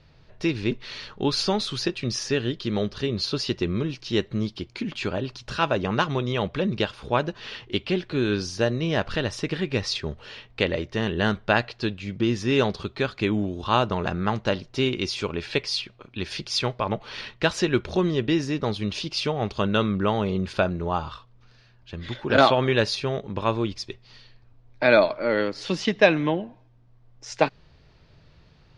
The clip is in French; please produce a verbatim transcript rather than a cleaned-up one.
T V, au sens où c'est une série qui montrait une société multiethnique et culturelle qui travaille en harmonie en pleine guerre froide et quelques années après la ségrégation. Quel a été l'impact du baiser entre Kirk et Uhura dans la mentalité et sur les, fiction, les fictions, pardon, car c'est le premier baiser dans une fiction entre un homme blanc et une femme noire. J'aime beaucoup la alors, formulation, bravo X P. Alors, euh, sociétalement, Star